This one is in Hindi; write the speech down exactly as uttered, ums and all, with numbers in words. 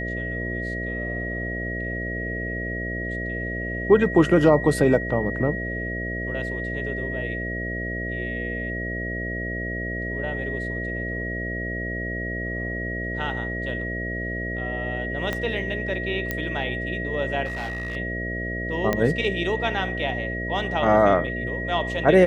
चलो इसका क्या करें, पूछते हैं। कुछ पूछ लो जो आपको सही लगता हो। मतलब थोड़ा सोचने तो दो भाई, ये थोड़ा मेरे को सोचने दो। हाँ हाँ चलो, आ, नमस्ते लंदन करके एक फिल्म आई थी दो हज़ार सात में, तो उसके हीरो का नाम क्या है? कौन था उस फिल्म में हीरो? मैं ऑप्शन अरे